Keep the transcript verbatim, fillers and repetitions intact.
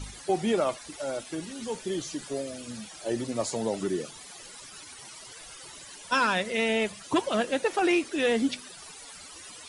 Ô, Bira, é, feliz ou triste com a eliminação da Hungria? Ah, é, como, eu até falei, a gente